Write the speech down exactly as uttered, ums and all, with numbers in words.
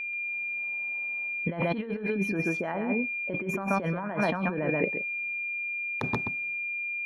La philosophie sociale est essentiellement la science de la paix.